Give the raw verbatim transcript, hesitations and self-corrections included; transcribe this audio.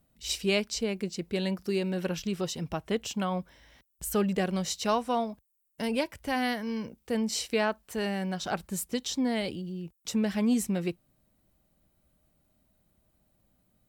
świecie, gdzie pielęgnujemy wrażliwość empatyczną, solidarnościową. Jak ten, ten świat nasz artystyczny i czy mechanizmy, w